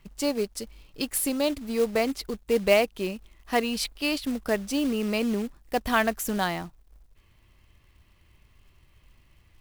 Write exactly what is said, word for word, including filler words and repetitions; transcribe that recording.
ਬਗੀਚੇ ਵਿਚ ਇਕ ਸੀਮਿੰਟ ਦਿਓ ਬੈਂਚ ਉਤੇ ਬਹਿ ਕੇ ਹਰਿਸ਼ਕੇਸ਼ ਮੁਕਰਜੀ ਨੇ ਮੈਨੂੰ ਕਥਾਨਕ ਸੁਣਾਇਆ.